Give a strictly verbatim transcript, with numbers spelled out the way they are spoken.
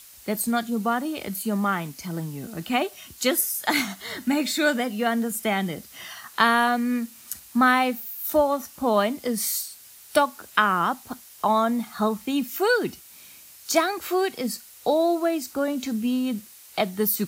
That's not your body, it's your mind telling you, okay? Just make sure that you understand it. Um, my fourth point is stock up on healthy food. Junk food is always going to be at the